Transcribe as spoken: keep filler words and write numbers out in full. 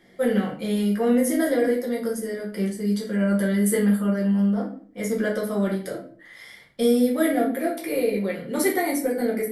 Bueno, eh, como mencionas, la verdad yo también considero que el ceviche peruano tal vez es el mejor del mundo, es mi plato favorito. Y bueno, creo que, bueno, no soy tan experta en lo que es